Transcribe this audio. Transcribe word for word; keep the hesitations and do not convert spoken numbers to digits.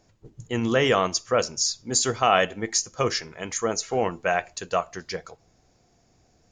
In Layon's presence, Mister Hyde mixed the potion and transformed back to Doctor Jekyll.